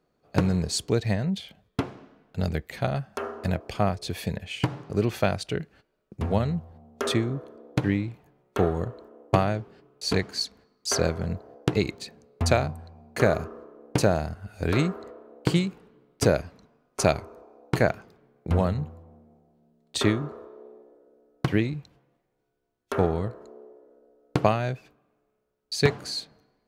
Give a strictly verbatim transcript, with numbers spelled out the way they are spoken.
and then the split hand, another ka, and a pa to finish. A little faster. One, two, three, four, five, six, seven, eight. Ta, ka, ta, ri, ki, ta, ta, ka. One, two, three, four, five, six,